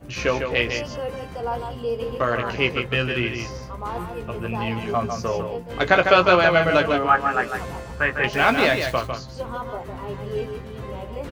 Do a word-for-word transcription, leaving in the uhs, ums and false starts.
showcase our capabilities of the new console. I kind of felt that way. I remember like when we were watching like PlayStation and the Xbox.